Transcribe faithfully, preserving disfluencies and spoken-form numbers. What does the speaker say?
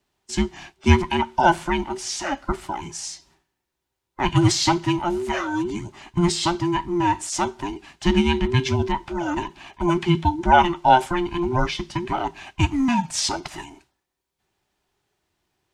to give an offering of sacrifice. Right? It was something of value. It was something that meant something to the individual that brought it. And when people brought an offering and worship to God, it meant something.